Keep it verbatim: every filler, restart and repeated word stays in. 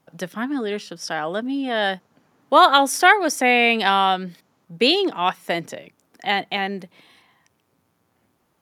Define my leadership style. Let me uh well, I'll start with saying um being authentic. And and